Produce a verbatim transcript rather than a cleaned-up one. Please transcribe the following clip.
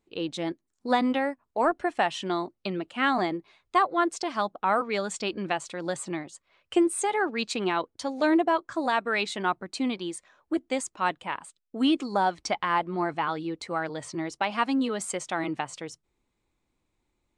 agent, lender, or professional in McAllen that wants to help our real estate investor listeners, consider reaching out to learn about collaboration opportunities with this podcast. We'd love to add more value to our listeners by having you assist our investors